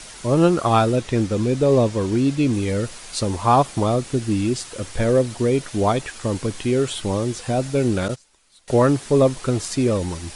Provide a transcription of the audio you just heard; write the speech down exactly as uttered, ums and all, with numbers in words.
On an islet in the middle of a reedy mere, some half-mile to the east, a pair of great white trumpeter swans had their nest, scornful of concealment.